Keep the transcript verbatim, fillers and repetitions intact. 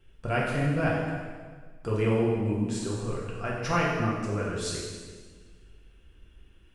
But I came back, though the old wound still hurt. I tried not to let her see.